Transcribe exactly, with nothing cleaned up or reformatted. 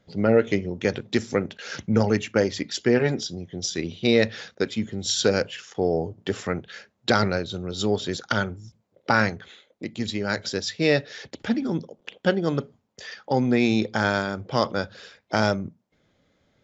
America, you'll get a different knowledge base experience, and you can see here that you can search for different downloads and resources, and bang, it gives you access here, depending on depending on the on the um, partner. Um,